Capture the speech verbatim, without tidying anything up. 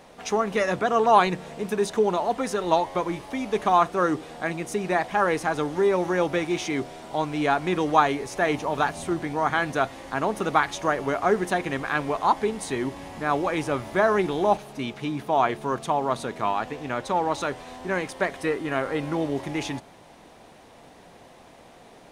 try and get a better line into this corner opposite Locke, but we feed the car through, and you can see there Perez has a real, real big issue on the uh, middle way stage of that swooping right-hander, and onto the back straight. We're overtaking him, and we're up into now what is a very lofty P five for a Toro Rosso car. I think, you know, a Toro Rosso, you don't expect it, you know, in normal conditions